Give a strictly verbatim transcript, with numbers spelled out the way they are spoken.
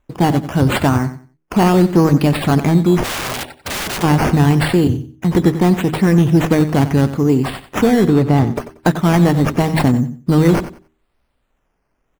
that of co-star Pauly Thorne guests on N B C Class nine C, and the defense attorney whose Wake Up Your Police charity event, a crime that has been some, Louis.